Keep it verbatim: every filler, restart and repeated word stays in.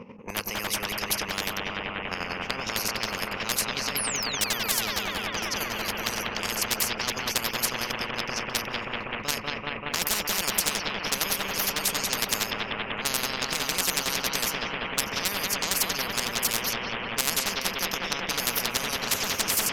nothing else really comes to mind. Uh, Tribal House is kind of like house music. I remember seeing the these are like one of the dance mixing albums that I've also ended up picking up as a kid. But I got that off tape. So that was one of the first ones that I got. Uh, yeah, these are really because my parents also didn't buy me tapes. They actually picked up a copy of Vanilla Ice.